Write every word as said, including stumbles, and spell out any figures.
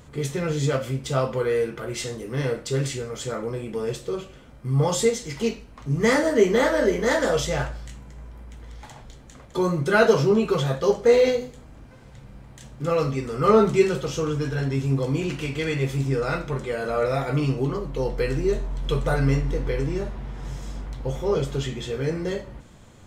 que este no sé si ha fichado por el Paris Saint-Germain, el Chelsea o no sé, algún equipo de estos. Moses, es que nada de nada de nada, o sea, contratos únicos a tope. No lo entiendo, no lo entiendo estos sobres de treinta y cinco mil, que qué beneficio dan, porque la verdad a mí ninguno, todo pérdida, totalmente pérdida. Ojo, esto sí que se vende.